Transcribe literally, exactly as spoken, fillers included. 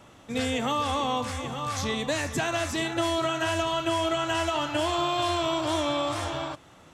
نیها چی بهتر از این نوران الان نوران الان نور